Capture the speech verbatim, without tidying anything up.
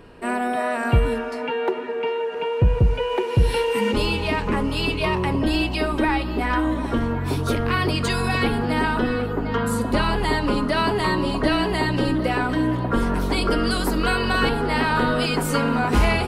Not around. I need ya, I need ya, I need you right now. Yeah, I need you right now. So don't let me, don't let me, don't let me down. I think I'm losing my mind now. It's in my head.